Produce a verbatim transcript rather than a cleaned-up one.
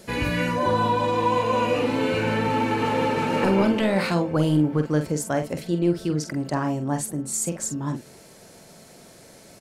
I wonder how Wayne would live his life if he knew he was going to die in less than six months.